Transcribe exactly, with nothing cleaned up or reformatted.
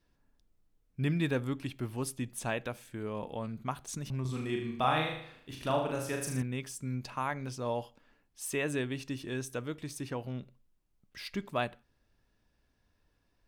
Nimm dir da wirklich bewusst die Zeit dafür und mach es nicht nur so nebenbei. Ich glaube, dass jetzt in den nächsten Tagen das auch sehr, sehr wichtig ist, da wirklich sich auch ein Stück weit